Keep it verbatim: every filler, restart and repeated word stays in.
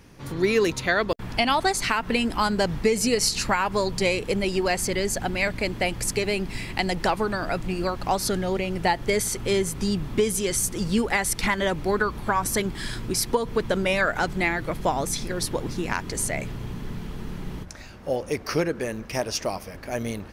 really terrible. And all this happening on the busiest travel day in the U S It is American Thanksgiving, and the governor of New York also noting that this is the busiest U S Canada border crossing. We spoke with the mayor of Niagara Falls. Here's what he had to say. Well, it could have been catastrophic. I mean,